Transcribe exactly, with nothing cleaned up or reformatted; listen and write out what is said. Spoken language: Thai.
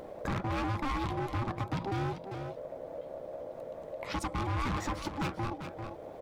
ใครจะไปรู้ว่าเขาคิดแบบนั้น